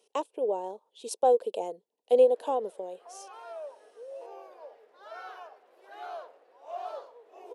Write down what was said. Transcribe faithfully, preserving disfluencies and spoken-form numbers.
After a while, she spoke again, and in a calmer voice.